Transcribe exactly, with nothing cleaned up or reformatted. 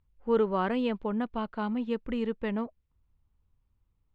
ஒரு வாரம் என் பொண்ண பாக்காம எப்படி இருப்பேனோ?